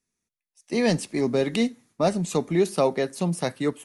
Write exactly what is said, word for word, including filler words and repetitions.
სტივენ სპილბერგი მას მსოფლიოს საუკეთესო მსახიობს